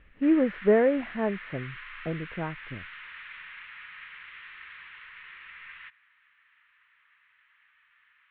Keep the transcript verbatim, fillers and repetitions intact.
He was very handsome and attractive.